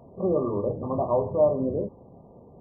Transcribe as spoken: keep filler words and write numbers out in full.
നമ്മുടെ ഹൗസ് വാർമിങ്ങിൽ